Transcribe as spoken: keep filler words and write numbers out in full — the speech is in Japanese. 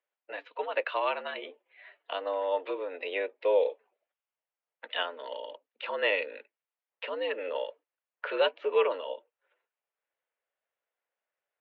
ね、そこまで変わらない、あの、部分で言うと、あの、去年去年のくがつ頃の